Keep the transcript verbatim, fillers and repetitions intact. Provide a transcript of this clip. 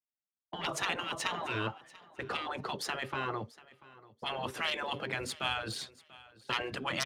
or ten or ten there, the Carling Cup semi-final, when we were three nil up against Spurs, and we